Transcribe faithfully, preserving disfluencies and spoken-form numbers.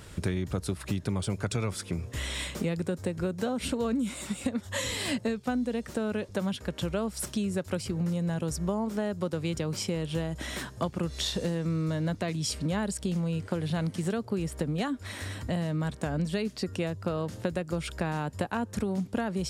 tej placówki Tomaszem Kaczorowskim. Jak do tego doszło, nie wiem. Pan dyrektor Tomasz Kaczorowski zaprosił mnie na rozmowę, bo dowiedział się, że oprócz um, Natalii Świniarskiej, mojej koleżanki z roku, jestem ja, Marta Andrzejczyk, jako pedagogzka teatru. Prawie